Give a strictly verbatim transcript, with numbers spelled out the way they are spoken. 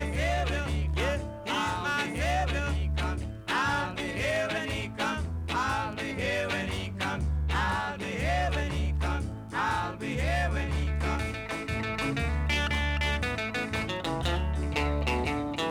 Savior, yes, he's my Savior. I'll be here when he comes. I'll be here when he comes. I'll be here when he comes. I'll be here when he comes.